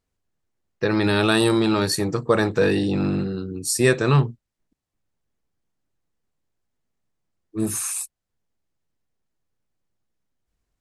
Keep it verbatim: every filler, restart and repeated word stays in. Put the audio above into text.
Terminó en el año mil novecientos cuarenta y siete, ¿no? Uf,